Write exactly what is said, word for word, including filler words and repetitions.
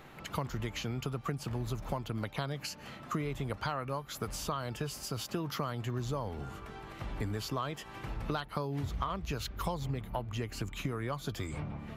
contradiction to the principles of quantum mechanics, creating a paradox that scientists are still trying to resolve. In this light, black holes aren't just cosmic objects of curiosity.